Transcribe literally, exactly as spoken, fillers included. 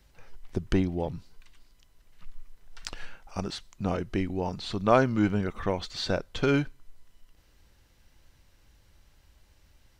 the B one. And it's now B one. So now moving across to set two.